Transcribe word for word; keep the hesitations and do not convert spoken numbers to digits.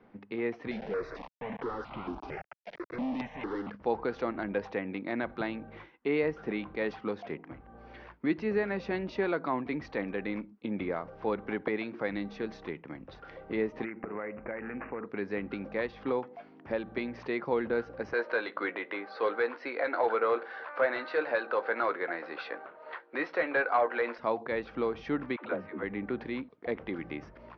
A S three test from class twelve. In this event focused on understanding and applying A S three cash flow statement, which is an essential accounting standard in India for preparing financial statements. A S three provides guidelines for presenting cash flow, helping stakeholders assess the liquidity, solvency, and overall financial health of an organization. This standard outlines how cash flow should be classified into three activities: